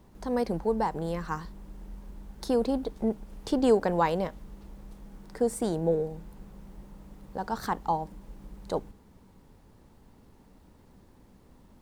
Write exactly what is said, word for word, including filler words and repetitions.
ทำไมถึงพูดแบบนี้อะคะคิวที่ที่ดิวกันไว้เนี่ยคือสี่โมงแล้วก็คัตออฟจบ